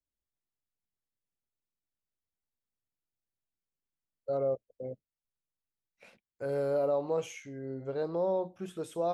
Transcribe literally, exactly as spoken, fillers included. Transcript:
Alors, euh, euh, alors moi, je suis vraiment plus le soir.